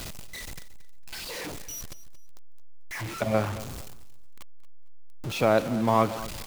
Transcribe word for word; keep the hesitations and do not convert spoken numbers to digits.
انت مش عارف، ما